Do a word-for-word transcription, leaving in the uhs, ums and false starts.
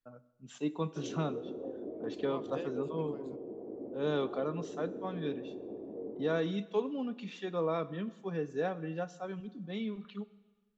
Não sei quantos anos. Acho que é, tá fazendo. É, o cara não sai do Palmeiras. E aí todo mundo que chega lá, mesmo se for reserva, eles já sabem muito bem o que o